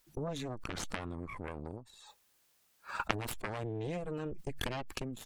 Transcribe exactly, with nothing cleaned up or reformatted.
узел каштановых волос. Она спала мерным и крепким